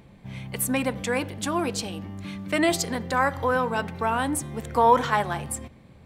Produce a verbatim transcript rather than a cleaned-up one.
It's made of draped jewelry chain, finished in a dark oil-rubbed bronze with gold highlights.